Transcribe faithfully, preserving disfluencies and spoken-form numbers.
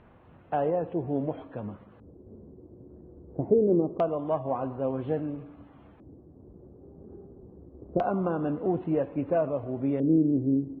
آياته محكمة. فحينما قال الله عز وجل: فأما من أوتي كتابه بيمينه